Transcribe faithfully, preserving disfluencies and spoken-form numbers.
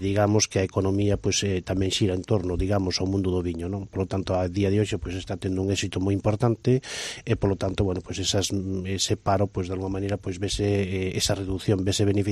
digamos que a economía pois eh, tamén xira en torno, digamos, ao mundo do viño, non? Por lo tanto, a día de hoxe pois está tendo un éxito moi importante e por lo tanto, bueno, pois esas ese paro pois de alguma maneira pois vese eh, esa reducción, vese beneficio